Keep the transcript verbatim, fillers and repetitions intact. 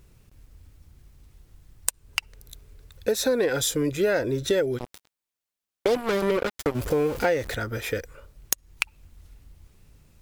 Esane asomdwe a nije wo man no ampon aye krabehwe